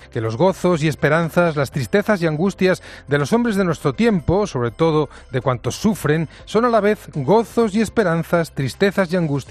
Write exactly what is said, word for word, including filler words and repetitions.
que los gozos y esperanzas, las tristezas y angustias de los hombres de nuestro tiempo, sobre todo de cuantos sufren, son a la vez gozos y esperanzas, tristezas y angustias